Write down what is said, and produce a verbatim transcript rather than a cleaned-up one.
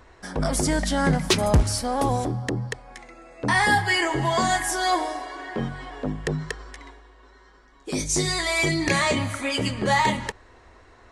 I'm still trying to fall, so I'll be the one to hit you late at night and freak your body.